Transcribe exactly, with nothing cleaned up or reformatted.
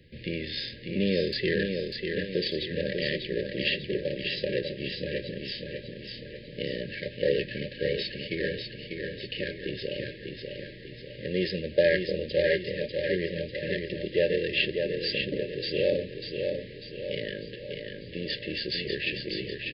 these, these neos here, neos here, if this was more accurate, we should be about the size of these segments, and how far they come across to here, to cap these off. And these in the back, when it's alright to have three of them connected together, they should be the same width as well. And these pieces here should be